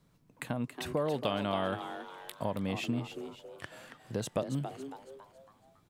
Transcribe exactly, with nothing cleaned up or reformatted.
can twirl down our automation with this button.